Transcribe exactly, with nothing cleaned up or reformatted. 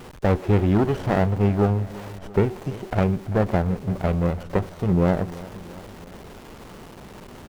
Bei periodischer Anregung stellt sich ein Übergang in eine stationär